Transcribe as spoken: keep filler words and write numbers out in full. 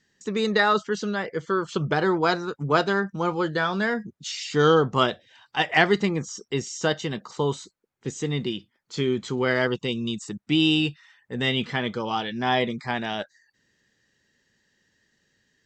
to be in Dallas for some night for some better weather weather when we're down there? Sure, but I, everything is is such in a close vicinity to to where everything needs to be, and then you kind of go out at night and kind of